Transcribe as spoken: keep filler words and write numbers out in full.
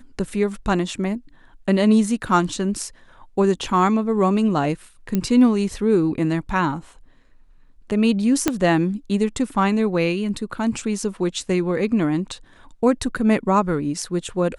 the fear of punishment, an uneasy conscience, or the charm of a roaming life continually threw in their path. They made use of them either to find their way into countries of which they were ignorant, or to commit robberies which would